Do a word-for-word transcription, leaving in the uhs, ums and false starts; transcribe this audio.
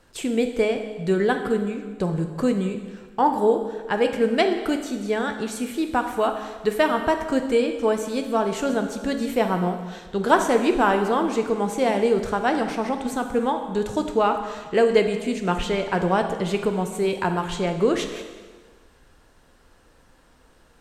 Tu mettais de l'inconnu dans le connu. En gros, avec le même quotidien, il suffit parfois de faire un pas de côté pour essayer de voir les choses un petit peu différemment. Donc grâce à lui, par exemple, j'ai commencé à aller au travail en changeant tout simplement de trottoir. Là où d'habitude je marchais à droite, j'ai commencé à marcher à gauche.